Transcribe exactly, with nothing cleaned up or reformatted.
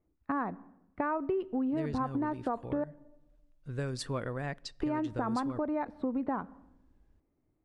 আর কাউডি উইহের ভাবনা software those who are erect pillage those who are সুবিধা